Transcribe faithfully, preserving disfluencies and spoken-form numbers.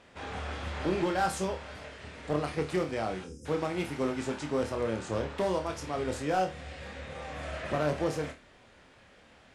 Un golazo por la gestión de Ávila. Fue magnífico lo que hizo el chico de San Lorenzo, ¿eh? Todo a máxima velocidad para después el